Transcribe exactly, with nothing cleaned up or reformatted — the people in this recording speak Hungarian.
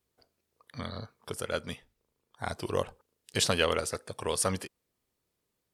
közeledni hátulról. És nagyjából ez lett a Cross, amit